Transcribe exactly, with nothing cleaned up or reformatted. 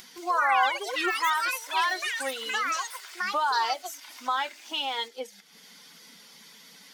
world, you have a splatter screen, but my pan is